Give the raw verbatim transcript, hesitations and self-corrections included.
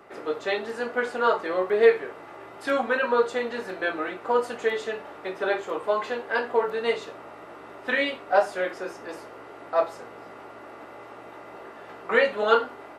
It's about changes in personality or behavior. Two, minimal changes in memory, concentration, intellectual function, and coordination. Three, asterix is absent. Grade one,